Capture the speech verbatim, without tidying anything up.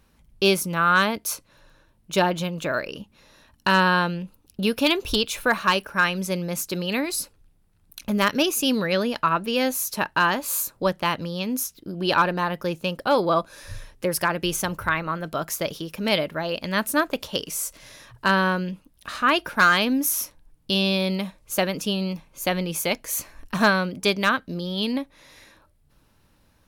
is not judge and jury. Um, you can impeach for high crimes and misdemeanors. And that may seem really obvious to us what that means. We automatically think, oh, well, there's got to be some crime on the books that he committed, right? And that's not the case. Um, high crimes in seventeen seventy-six um, did not mean